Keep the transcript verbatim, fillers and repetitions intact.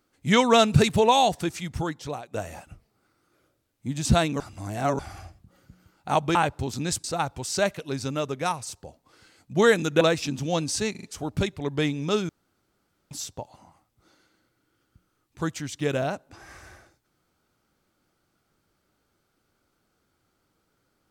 You'll run people off if you preach like that. You just hang around. Our, our disciples, and this disciple, secondly, is another gospel. We're in the Galatians one six where people are being moved. Gospel. Preachers get up.